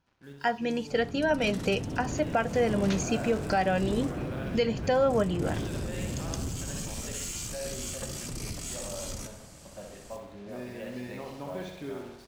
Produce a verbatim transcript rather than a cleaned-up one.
Administrativamente hace parte del municipio Caroní del estado Bolívar.